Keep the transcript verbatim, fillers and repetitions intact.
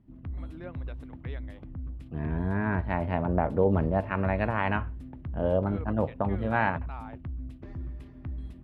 มันเรื่องมันจะสนุกได้ยังไงอ่าใช่ใช่มันแบบดูเหมือนจะทำอะไรก็ได้เนาะเออมันสนุกตรงที่ว่า